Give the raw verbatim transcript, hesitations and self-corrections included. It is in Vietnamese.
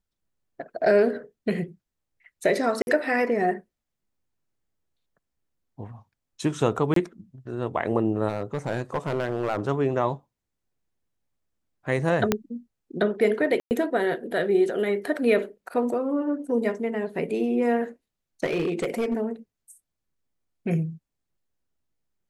Ừ. Dạy cho học sinh cấp hai thôi à. Ủa, trước giờ có biết bạn mình là có thể có khả năng làm giáo viên đâu. Hay thế. đồng, đồng tiền quyết định ý thức, và tại vì dạo này thất nghiệp không có thu nhập nên là phải đi ờ, dạy dạy thêm thôi. Ừ.